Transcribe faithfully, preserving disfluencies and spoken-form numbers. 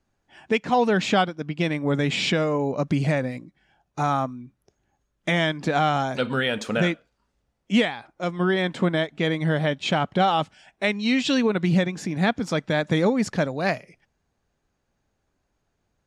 they call their shot at the beginning where they show a beheading, um, and uh, of Marie Antoinette. They, yeah, of Marie Antoinette getting her head chopped off. And usually when a beheading scene happens like that, they always cut away.